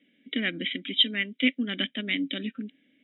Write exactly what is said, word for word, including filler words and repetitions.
Potrebbe semplicemente un adattamento alle condizioni